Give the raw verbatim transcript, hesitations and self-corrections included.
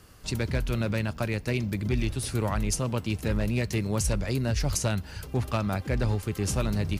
اشتباكات بين قريتين بقبلي تسفر عن إصابة ثمانية وسبعين شخصا وفق ما أكده في اتصال هاتفي